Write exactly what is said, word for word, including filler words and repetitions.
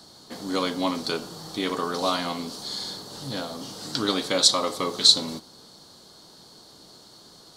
Really wanted to be able to rely on uh, really fast autofocus and